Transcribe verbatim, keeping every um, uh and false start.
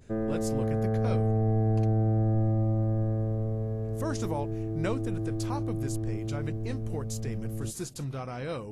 Let's look at the code. First of all, note that at the top of this page I have an import statement for system dot I O